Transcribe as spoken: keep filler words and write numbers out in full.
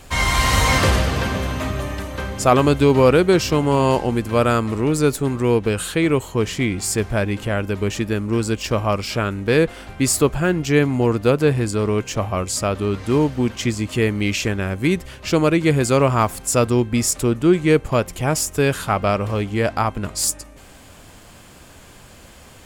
سلام دوباره به شما، امیدوارم روزتون رو به خیر و خوشی سپری کرده باشید. امروز چهارشنبه بیست و پنجم مرداد هزار و چهارصد و دو بود چیزی که میشنوید. شماره هزار و هفتصد و بیست و دو پادکست خبرهای ابناست.